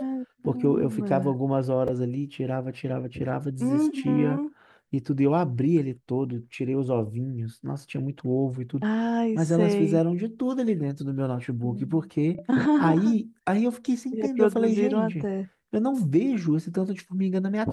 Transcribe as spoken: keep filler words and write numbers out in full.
Porque eu, eu ficava Caramba. algumas horas ali, tirava, tirava, tirava, desistia Uhum. e tudo. E eu abri ele todo, tirei os ovinhos. Nossa, tinha muito ovo e tudo. Ai, Mas elas sei. fizeram de tudo ali dentro do meu notebook, porque aí, aí eu fiquei sem entender. Eu falei, Reproduziram gente, até. eu não vejo esse tanto de formiga na minha